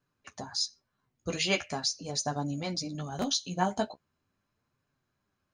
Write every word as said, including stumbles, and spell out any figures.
Projectes i esdeveniments innovadors i d'alta qualitat.